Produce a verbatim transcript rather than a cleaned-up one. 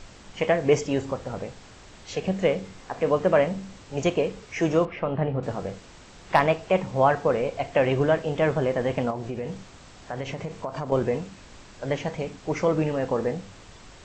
সেটার best use করতে হবে। সেক্ষেত্রে আপনি বলতে পারেন নিজেকে সুযোগ সন্ধানী হতে হবে। কানেক্টেড হওয়ার পরে একটা রেগুলার ইন্টারভালে তাদেরকে নক দিবেন, তাদের সাথে কথা বলবেন, তাদের সাথে কুশল বিনিময় করবেন,